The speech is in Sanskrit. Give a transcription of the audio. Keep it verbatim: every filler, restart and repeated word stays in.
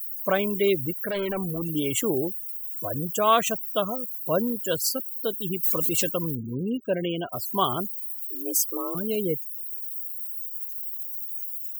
प्रैम् डे विक्रयणं मूल्येषु पञ्चाशत्तः पञ्चसप्ततिः प्रतिशतं न्यूनीकरणेन अस्मान् विस्माययति।